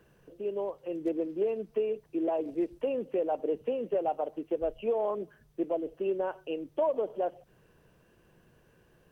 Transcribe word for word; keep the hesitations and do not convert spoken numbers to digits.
Sino independiente y la existencia, la presencia, la participación de Palestina en todas las